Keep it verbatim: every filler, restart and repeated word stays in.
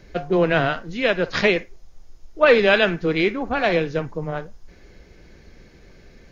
دونها زيادة خير، وإذا لم تريدوا فلا يلزمكم هذا.